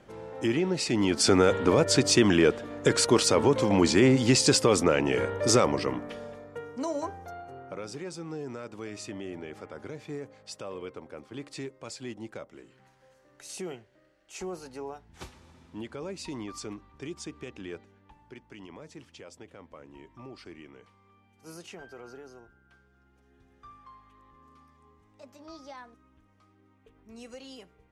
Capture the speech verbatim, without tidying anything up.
Ирина Синицына, двадцать семь лет, экскурсовод в Музее естествознания, замужем. Ну? Разрезанная надвое семейная фотография стала в этом конфликте последней каплей. Ксюнь, чего за дела? Николай Синицын, тридцать пять лет, предприниматель в частной компании, муж Ирины. Ты зачем это разрезала? Это не я. Не ври.